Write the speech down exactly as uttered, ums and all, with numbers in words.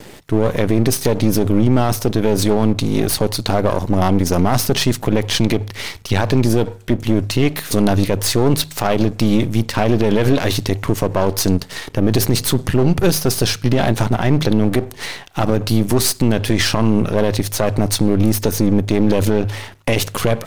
Du erwähntest ja diese remasterte Version, die es heutzutage auch im Rahmen dieser Master Chief Collection gibt. Die hat in dieser Bibliothek so Navigationspfeile, die wie Teile der Levelarchitektur verbaut sind, damit es nicht zu plump ist, dass das Spiel dir einfach eine Einblendung gibt. Aber die wussten natürlich schon relativ zeitnah zum Release, dass sie mit dem Level echt Crap